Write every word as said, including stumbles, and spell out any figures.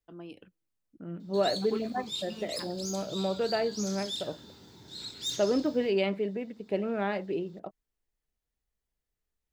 لما يقروا. مم. هو بالممارسة يعني الم- الموضوع ده عايز ممارسة أكتر. طب انتوا في يعني في البيت بتتكلمي معاه بإيه؟